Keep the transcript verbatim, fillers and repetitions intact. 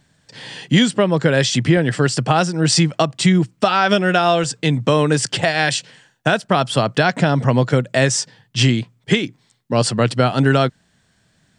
Use promo code S G P on your first deposit and receive up to five hundred dollars in bonus cash. That's prop swap dot com, promo code S G P. We're also brought to you by Underdog.